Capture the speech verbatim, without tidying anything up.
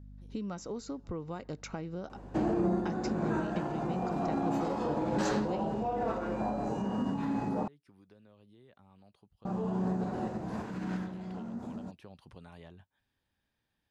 He must also provide a travel itinerary and remain contactable along his way. Que vous donneriez à un entrepreneur dans l'aventure entrepreneuriale?